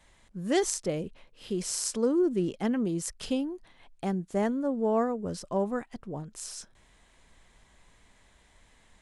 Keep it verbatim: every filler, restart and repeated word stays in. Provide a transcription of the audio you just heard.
This day he slew the enemy's king, and then the war was over at once.